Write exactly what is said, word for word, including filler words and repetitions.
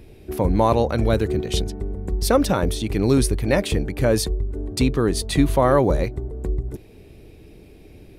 phone model, and weather conditions. Sometimes you can lose the connection because Deeper is too far away,